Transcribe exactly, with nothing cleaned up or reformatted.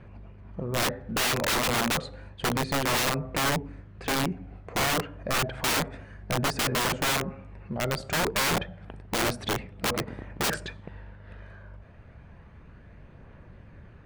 write down all numbers. So this is one, two, three, four and five, and this is minus one, minus two and minus three. Okay, next